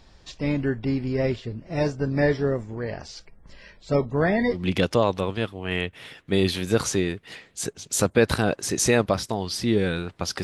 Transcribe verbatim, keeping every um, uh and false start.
standard deviation as the measure of risk. So granted, Obligatoire à dormir, mais, mais je veux dire, c'est, c'est- ça peut être un, c'est, c'est un passe-temps aussi, euh, parce que